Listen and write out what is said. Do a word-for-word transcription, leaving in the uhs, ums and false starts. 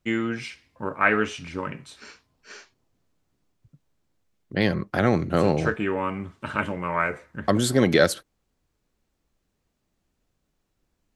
Huge, or Irish joint? Man, I don't It's a know. tricky one. I don't know either. I'm just gonna guess